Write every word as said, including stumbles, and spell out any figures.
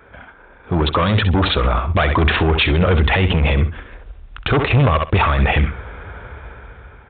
who was going to Bussola by good fortune overtaking him, took him up behind him.